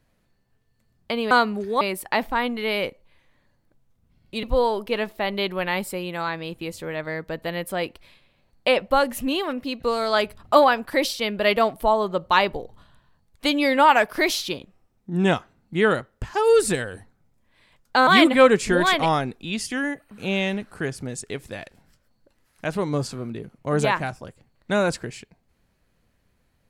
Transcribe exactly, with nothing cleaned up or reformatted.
Anyway, um, anyways, I find it, people get offended when I say, you know, I'm atheist or whatever, but then it's like, it bugs me when people are like, oh, I'm Christian, but I don't follow the Bible. Then you're not a Christian. No, you're a poser. Uh, you go to church one, on Easter and Christmas, if that. That's what most of them do. Or is yeah. that Catholic? No, that's Christian.